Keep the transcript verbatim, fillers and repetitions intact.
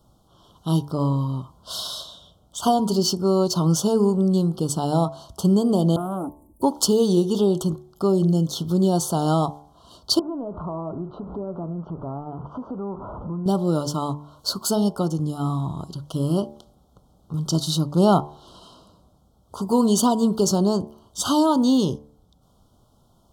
아이고, 사연 들으시고 정세욱님께서요. 듣는 내내 꼭 제 얘기를 듣고 있는 기분이었어요. 최근에 더 위축되어가는 제가 스스로 못나 보여서 속상했거든요. 이렇게 문자 주셨고요. 구공이사님께서는 사연이